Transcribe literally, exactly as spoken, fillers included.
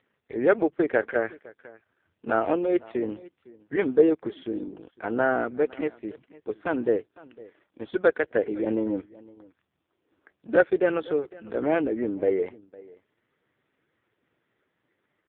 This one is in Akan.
ewia bope kakra na ono etim wim beye kusu ana bekesi osande nsu bekata ewia nenyim dafide no so dama na wim beye